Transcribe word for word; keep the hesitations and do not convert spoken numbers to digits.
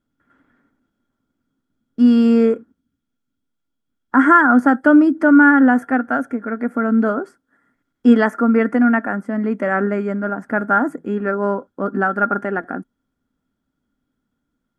Y, ajá, o sea, Tommy toma las cartas, que creo que fueron dos, y las convierte en una canción literal leyendo las cartas y luego o- la otra parte de la canción.